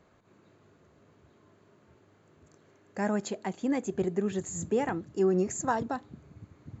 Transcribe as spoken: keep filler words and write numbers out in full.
короче афина теперь дружит с сбером и у них свадьба